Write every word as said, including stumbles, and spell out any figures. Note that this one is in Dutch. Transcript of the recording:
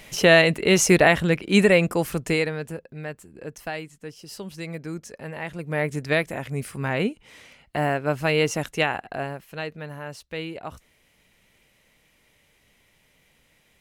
Dat je in het eerste uur eigenlijk iedereen confronteren met, met het feit dat je soms dingen doet en eigenlijk merkt, dit werkt eigenlijk niet voor mij. Uh, waarvan je zegt, ja, uh, vanuit mijn H S P... Achter...